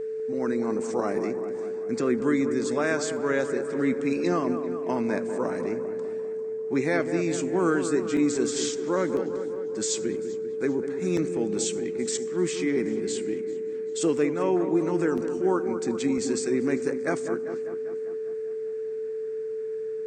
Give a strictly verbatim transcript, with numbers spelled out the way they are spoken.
morning on a Friday until he breathed his last breath at three p.m. on that Friday, we have these words that Jesus struggled to speak. They were painful to speak, excruciating to speak. So they know, we know they're important to Jesus, that he'd make the effort